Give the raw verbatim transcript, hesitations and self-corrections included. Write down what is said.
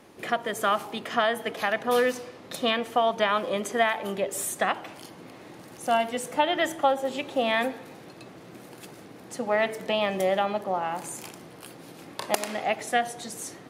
cut this off because the caterpillars can fall down into that and get stuck. So I just cut it as close as you can to where it's banded on the glass. And then the excess just